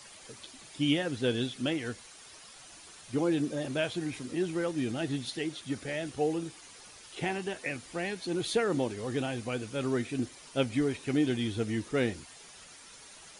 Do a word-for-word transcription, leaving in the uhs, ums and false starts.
Kiev, that is, mayor, joined ambassadors from Israel, the United States, Japan, Poland, Canada, and France in a ceremony organized by the Federation of Jewish Communities of Ukraine.